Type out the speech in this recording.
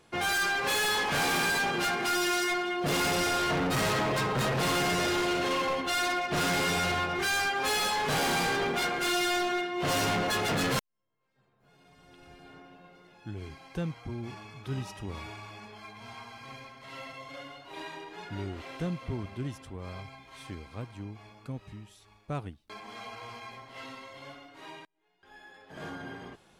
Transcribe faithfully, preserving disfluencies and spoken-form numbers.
Le tempo de l'histoire. Le tempo de l'histoire sur Radio Campus Paris.